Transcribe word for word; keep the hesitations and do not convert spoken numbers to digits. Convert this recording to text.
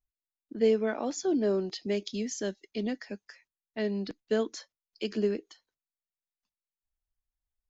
They were also known to make use of Inukuk and built Iglooit.